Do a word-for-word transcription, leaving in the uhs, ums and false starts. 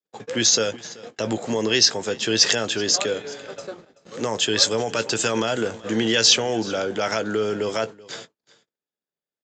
beaucoup plus, euh, t'as beaucoup moins de risques en fait. Tu risques rien, tu risques. Euh, non, tu risques vraiment pas de te faire mal. L'humiliation ou la, la, le, le rat.